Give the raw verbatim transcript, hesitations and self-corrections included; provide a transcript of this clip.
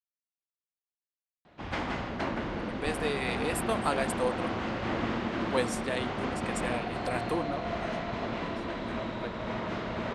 En vez de esto, haga esto otro. Pues ya ahí tienes que hacer entrar tú, ¿no?